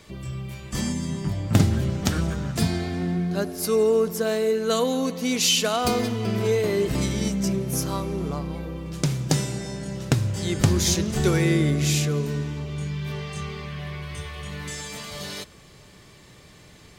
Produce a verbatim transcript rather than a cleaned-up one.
他坐在楼梯上面已经苍老，已不是对手。